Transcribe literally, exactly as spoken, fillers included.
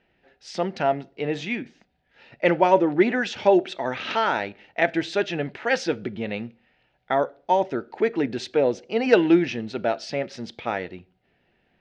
sometimes in his youth. And while the reader's hopes are high after such an impressive beginning, our author quickly dispels any illusions about Samson's piety.